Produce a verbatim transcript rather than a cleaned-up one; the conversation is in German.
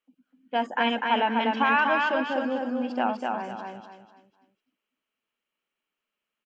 dass eine parlamentarische Untersuchung nicht ausreicht.